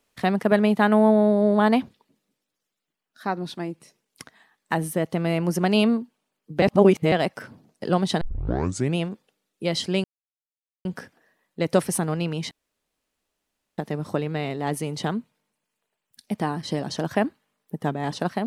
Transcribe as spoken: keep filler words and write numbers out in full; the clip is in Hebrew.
חייב מקבל מאיתנו מענה? חד משמעית. אז אתם מוזמנים בפורק, לא משנה, מוזמנים, יש לינק לטופס אנונימי שאתם יכולים להזין שם את השאלה שלכם, את הבעיה שלכם.